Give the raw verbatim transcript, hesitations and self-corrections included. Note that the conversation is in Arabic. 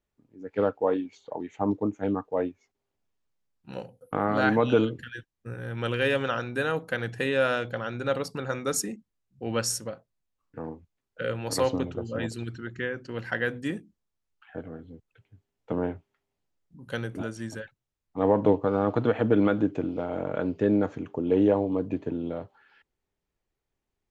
يذاكرها كويس أو يفهم يكون فاهمها كويس. م- آه لا احنا المواد ال... كانت ملغية من عندنا، وكانت هي كان عندنا الرسم الهندسي وبس بقى. آه آه، الرسم مساقط الهندسي برضه وايزومتريكات والحاجات دي، حلو يا زلمة. تمام. وكانت لا لذيذة. أنا برضه كان- أنا كنت بحب مادة الأنتنة في الكلية، ومادة